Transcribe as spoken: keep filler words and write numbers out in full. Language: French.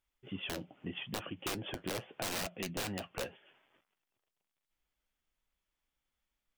Dans cette compétition, les Sud-Africaines se classent à la et dernière place.